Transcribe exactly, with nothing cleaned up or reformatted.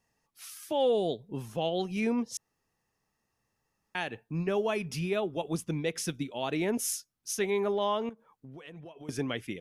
full volume. Had no idea what was the mix of the audience singing along and what was in my theater.